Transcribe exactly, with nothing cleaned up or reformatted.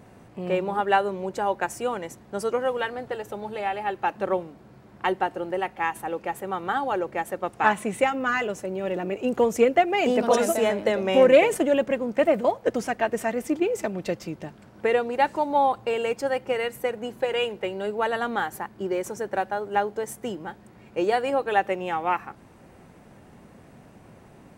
uh-huh. que hemos hablado en muchas ocasiones. Nosotros regularmente le somos leales al patrón, al patrón de la casa, a lo que hace mamá o a lo que hace papá. Así sea malo, señores, inconscientemente. Inconscientemente. Por eso, por eso yo le pregunté, ¿de dónde tú sacaste esa resiliencia, muchachita? Pero mira cómo el hecho de querer ser diferente y no igual a la masa, y de eso se trata la autoestima, ella dijo que la tenía baja.